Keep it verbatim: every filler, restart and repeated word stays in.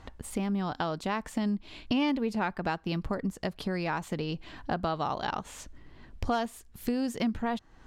Samuel L. Jackson, and we talk about the importance of curiosity above all else. Plus, Fu's impression